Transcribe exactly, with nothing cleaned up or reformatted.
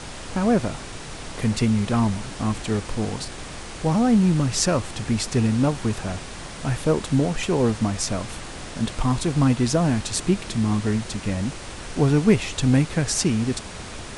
However, continued Armand after a pause, while I knew myself to be still in love with her, I felt more sure of myself, and part of my desire to speak to Marguerite again was a wish to make her see that